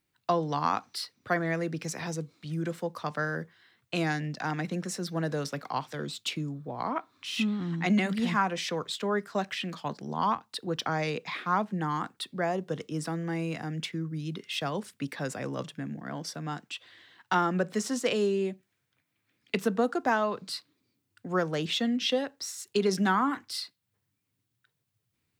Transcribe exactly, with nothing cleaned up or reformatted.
a lot, primarily because it has a beautiful cover, and, um, I think this is one of those, like, authors to watch. Mm, I know he okay. had a short story collection called Lot, which I have not read, but it is on my, um, to-read shelf because I loved Memorial so much. Um, but this is a it's a book about relationships. It is not